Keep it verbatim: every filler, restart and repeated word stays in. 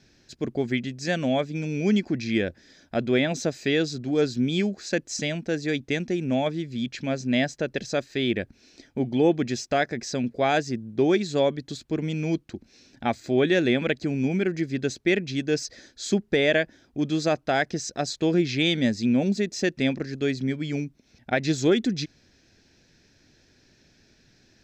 por covid dezenove em um único dia. A doença fez duas mil setecentas e oitenta e nove vítimas nesta terça-feira. O Globo destaca que são quase dois óbitos por minuto. A Folha lembra que o número de vidas perdidas supera o dos ataques às Torres Gêmeas em onze de setembro de dois mil e um. Há dezoito dias